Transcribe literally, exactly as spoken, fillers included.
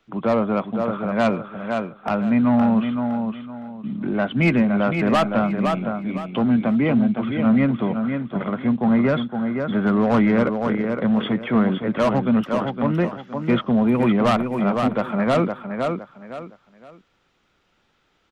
diputados de la Junta General, general al menos, al menos las miren, las, las miren, debatan, las debatan y, y tomen también tomen un posicionamiento, posicionamiento en relación con ellas, con ellas. Desde luego ayer, luego, ayer hemos hecho el, el trabajo que nos corresponde, que, nos corresponde, que es, como digo, es llevar a la Junta General, General